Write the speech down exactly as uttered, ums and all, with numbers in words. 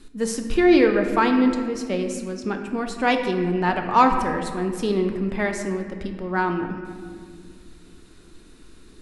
The superior refinement of his face was much more striking than that of Arthur's when seen in comparison with the people round them.